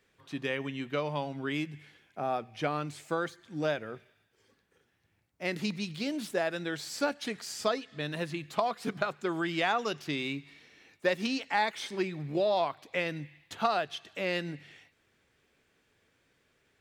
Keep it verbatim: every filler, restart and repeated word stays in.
Today, when you go home, read uh, John's first letter. And he begins that, and there's such excitement as he talks about the reality that he actually walked and touched and